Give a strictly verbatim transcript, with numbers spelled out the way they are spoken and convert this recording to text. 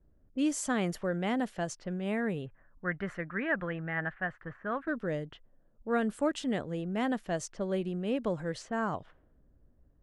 These signs were manifest to Mary, were disagreeably manifest to Silverbridge, were unfortunately manifest to Lady Mabel herself.